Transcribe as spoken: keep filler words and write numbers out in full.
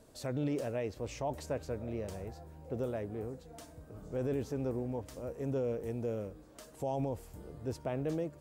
suddenly arise, for shocks that suddenly arise to the livelihoods, whether it's in the room of, uh, in the in the form of this pandemic